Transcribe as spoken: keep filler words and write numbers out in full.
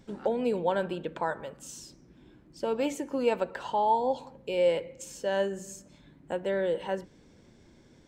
only one of the departments. So basically we have a call. It says that there has